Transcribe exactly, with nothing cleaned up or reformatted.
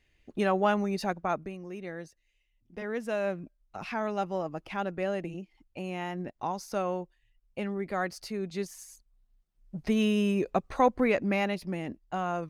You know, one, when you talk about being leaders, there is a, a higher level of accountability, and also in regards to just the appropriate management of